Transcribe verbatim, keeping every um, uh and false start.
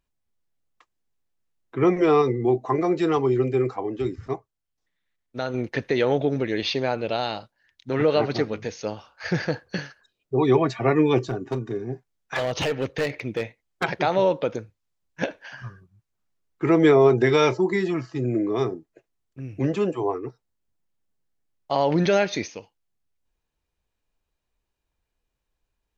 그러면 뭐 관광지나 뭐 이런 데는 가본 적 있어? 난 그때 영어 공부를 열심히 하느라 놀러 가보질 못했어. 너 영어 잘하는 것 같지 않던데. 어, 잘 못해, 근데. 다 까먹었거든. 음. 그러면 내가 소개해 줄 수 있는 건 음. 운전 좋아하나? 어, 운전할 수 있어.